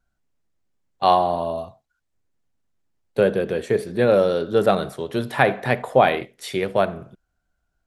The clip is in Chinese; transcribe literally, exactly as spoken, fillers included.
哦，对对对，确实，这个热胀冷缩就是太太快切换